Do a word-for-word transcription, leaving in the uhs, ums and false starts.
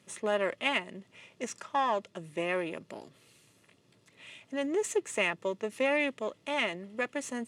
this letter n, is called a variable. And in this example, the variable n represents